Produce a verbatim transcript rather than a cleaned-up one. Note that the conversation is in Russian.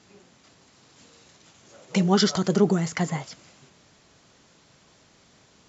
ты можешь что то другое сказать